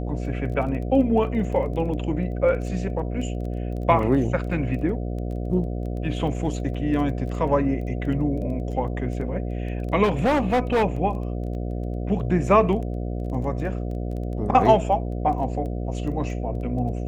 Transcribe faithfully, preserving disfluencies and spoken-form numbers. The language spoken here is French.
on s'est fait berner au moins une fois dans notre vie, euh, si c'est pas plus, par oui. certaines vidéos mmh. qui sont fausses et qui ont été travaillées et que nous, on croit que c'est vrai. Alors, va, va-toi voir pour des ados, on va dire, oui. pas enfants, pas enfants, parce que moi, je parle de mon enfant,